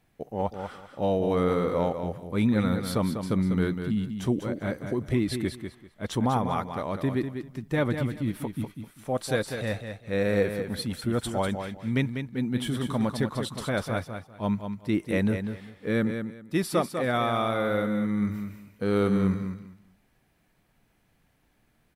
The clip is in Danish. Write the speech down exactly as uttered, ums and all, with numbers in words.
og, og, og, og, og englænderne som, som de to europæiske atomarmagter, og det, det, der var de, de fortsat have, have man sige, førertrøjen, men, men, men, men Tyskland kommer til at koncentrere sig om det andet. Øhm, det som er øhm, øhm,